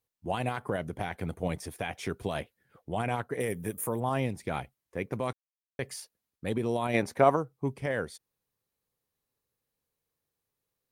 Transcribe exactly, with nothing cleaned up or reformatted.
Why not grab the pack and the points if that's your play? Why not for Lions guy? Take the Bucs six. Maybe the Lions cover. Who cares?